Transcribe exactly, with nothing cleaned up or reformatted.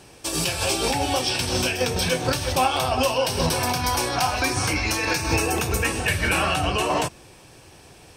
Нехай думав, що вже пропало, а весілля не буде як рано.